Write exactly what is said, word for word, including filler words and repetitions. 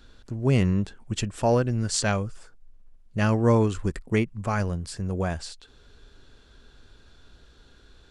The wind, which had fallen in the south, now rose with great violence in the west.